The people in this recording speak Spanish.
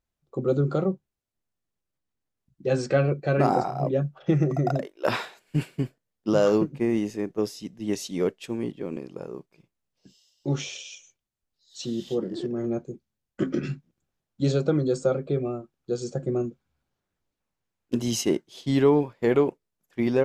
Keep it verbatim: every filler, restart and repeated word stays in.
Cómprate un carro y haces car carreritas con Nah, Julián. baila. La Duque dice dos dieciocho millones, la Duque. Ush, sí, por eso, imagínate. Y eso también ya está requemada, ya se está quemando. Dice Hero, Hero, Thriller